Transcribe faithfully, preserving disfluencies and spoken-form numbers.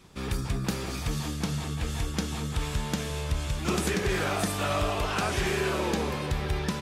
No si vyrastal a žil